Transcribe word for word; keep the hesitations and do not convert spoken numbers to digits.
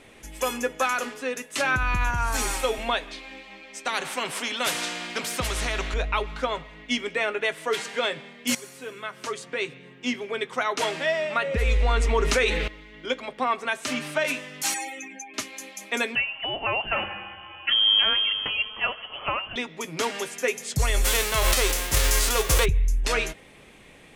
From the bottom to the top. Seen so much. Started from free lunch. Them summers had a good outcome. Even down to that first gun. Even to my first bay. Even when the crowd won't. Hey. My day ones motivate. Look at my palms and I see fate. And a live with no mistake. Scrambling on tape. Slow bait. Great.